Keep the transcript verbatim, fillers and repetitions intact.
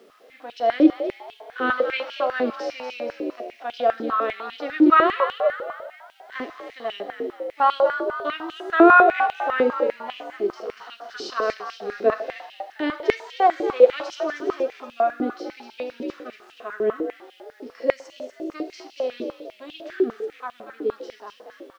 day. Uh, make sure to everybody online. Are you doing well? Excellent. Well, I'm so excited for the message that I have to share with you, but uh, just firstly, I just want to take a moment to be really transparent, because it's good to be really transparent with each other.